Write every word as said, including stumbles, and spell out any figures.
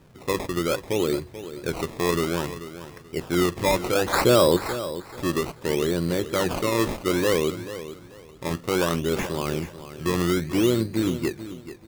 closer to that pulley, it's a four to one. If you apply cells to this pulley and make ourselves the load on pull on this line, then we do indeed get